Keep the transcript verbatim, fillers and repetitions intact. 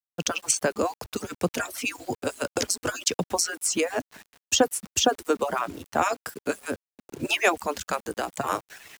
Czarneckiego, który potrafił rozbroić opozycję przed, przed wyborami, tak? Nie miał kontrkandydata